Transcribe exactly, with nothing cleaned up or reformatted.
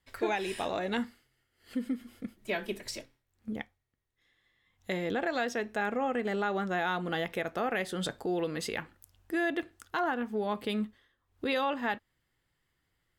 Välipaloina. Joo, kiitoksia. Ja. Lorelai soittaa Roorille lauantai-aamuna ja kertoo reissunsa kuulumisia. Good, alarm walking. We all had